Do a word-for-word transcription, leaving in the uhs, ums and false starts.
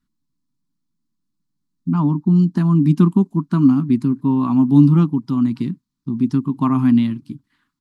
না, ওরকম তেমন বিতর্ক করতাম না। বিতর্ক আমার বন্ধুরা করতো অনেকে। তো বিতর্ক করা হয়নি আরকি।